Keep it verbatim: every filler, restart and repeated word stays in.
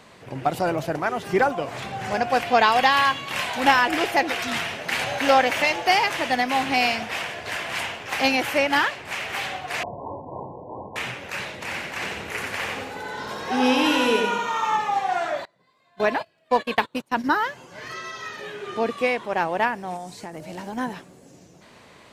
Comparsa de los hermanos Giraldo. Bueno, pues por ahora unas luces fluorescentes que tenemos en, en escena. Y bueno, poquitas pistas más, porque por ahora no se ha desvelado nada.